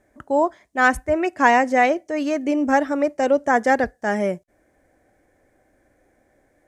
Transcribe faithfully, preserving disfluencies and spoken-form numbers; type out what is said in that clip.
को नाश्ते में खाया जाए तो ये दिन भर हमें तरोताज़ा रखता है।